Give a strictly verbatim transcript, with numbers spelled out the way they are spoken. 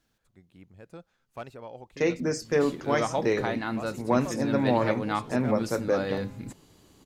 gegeben hätte. Fand ich aber auch okay. Take this pill twice daily, once in the morning and once at bedtime.